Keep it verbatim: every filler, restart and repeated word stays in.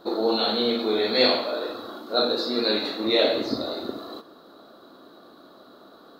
kuona nyinyi kuelemewa pale, labda sio nalichukuliaje sasa hivi.